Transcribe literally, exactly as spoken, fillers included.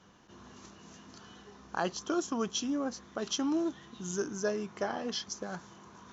а что случилось почему заикаешься